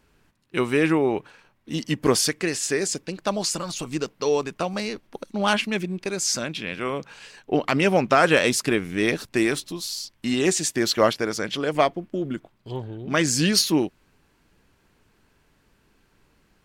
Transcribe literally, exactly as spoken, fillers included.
Eu vejo... E, e pra você crescer, você tem que estar tá mostrando a sua vida toda e tal, mas pô, eu não acho minha vida interessante, gente. Eu, a minha vontade é escrever textos e esses textos que eu acho interessante levar pro público. Uhum. Mas isso...